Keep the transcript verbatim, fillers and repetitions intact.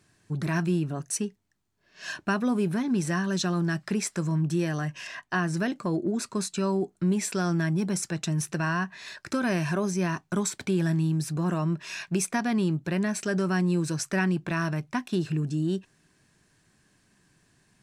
Draví vlci? Pavlovi veľmi záležalo na Kristovom diele a s veľkou úzkosťou myslel na nebezpečenstvá, ktoré hrozia rozptýleným zborom, vystaveným prenasledovaniu zo strany práve takých ľudí,